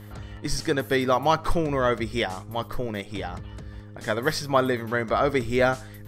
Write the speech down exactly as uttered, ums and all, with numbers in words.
This is going to be like my corner over here. My corner here. Okay, the rest is my living room. But over here,